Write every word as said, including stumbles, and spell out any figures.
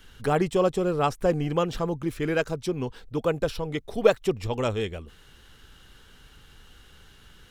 গাড়ি চলাচলের রাস্তায় নির্মাণ সামগ্রী ফেলে রাখার জন্য দোকানটার সঙ্গে খুব একচোট ঝগড়া হয়ে গেল।